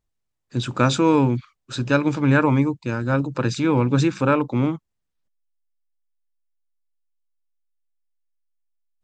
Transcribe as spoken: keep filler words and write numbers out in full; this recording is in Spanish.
En su caso, ¿usted tiene algún familiar o amigo que haga algo parecido o algo así fuera de lo común?